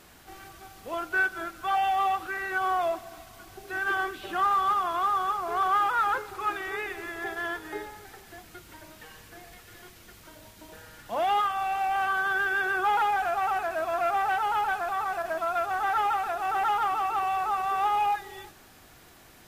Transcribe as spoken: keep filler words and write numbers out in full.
برده به باغی و دلم شاد کنی